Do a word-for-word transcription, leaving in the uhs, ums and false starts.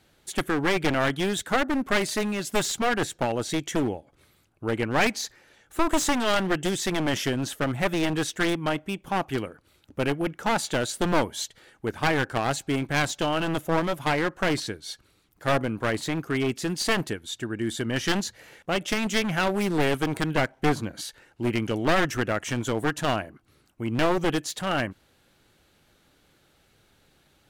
Christopher Reagan argues carbon pricing is the smartest policy tool. Reagan writes, focusing on reducing emissions from heavy industry might be popular, but it would cost us the most, with higher costs being passed on in the form of higher prices. Carbon pricing creates incentives to reduce emissions by changing how we live and conduct business, leading to large reductions over time. We know that it's time